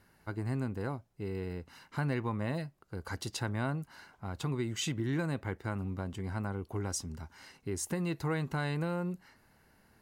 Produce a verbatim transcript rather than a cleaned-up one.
하긴 했는데요. 예, 한 앨범에 같이 참여한 천구백육십일 년에 발표한 음반 중에 하나를 골랐습니다. 예, 스탠리 토렌타인은